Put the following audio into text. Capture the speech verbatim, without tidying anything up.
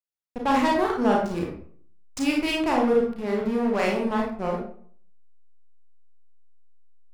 If I had not loved you, do you think I would have carried you away in my cloak?